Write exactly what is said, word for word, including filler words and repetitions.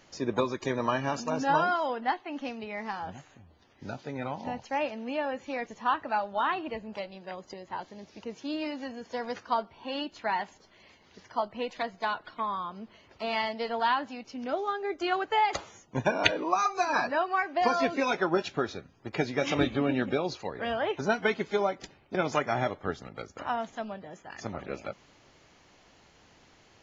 See the bills that came to my house last no, month? No, nothing came to your house. Nothing. Nothing at all. That's right, and Leo is here to talk about why he doesn't get any bills to his house, and it's because he uses a service called PayTrust. It's called paytrust dot com, and it allows you to no longer deal with this. I love that. No more bills. Plus, you feel like a rich person because you got somebody doing your bills for you. Really? Doesn't that make you feel like, you know, it's like I have a person that does that. Oh, someone does that. Someone does that.